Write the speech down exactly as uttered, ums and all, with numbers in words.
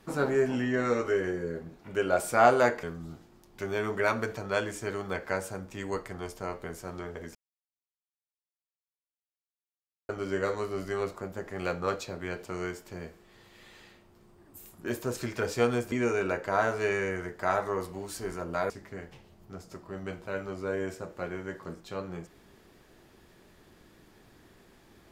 Había el lío de, de la sala, que tener un gran ventanal y ser una casa antigua que no estaba pensando en eso. Cuando llegamos nos dimos cuenta que en la noche había todo este... estas filtraciones de la calle, de carros, buses, alarmas, así que nos tocó inventarnos ahí esa pared de colchones.